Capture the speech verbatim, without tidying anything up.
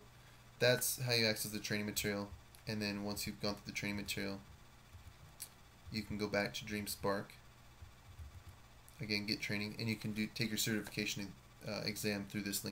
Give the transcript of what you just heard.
that's how you access the training material. And then once you've gone through the training material, you can go back to DreamSpark. Again, get training, and you can do take your certification uh, exam through this link.